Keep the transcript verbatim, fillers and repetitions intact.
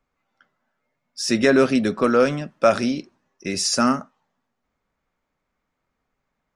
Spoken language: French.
Ses galeries de Cologne, Paris et St.